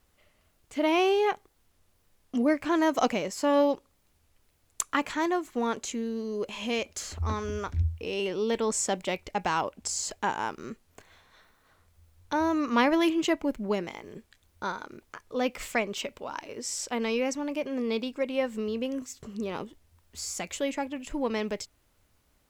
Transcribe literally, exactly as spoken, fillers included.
Today, we're kind of, okay, so I kind of want to hit on a little subject about um, um, my relationship with women, um, like friendship-wise. I know you guys want to get in the nitty-gritty of me being, you know, sexually attracted to a woman, but